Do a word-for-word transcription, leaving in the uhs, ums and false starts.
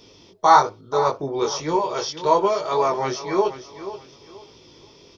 Part de la població es troba a la regió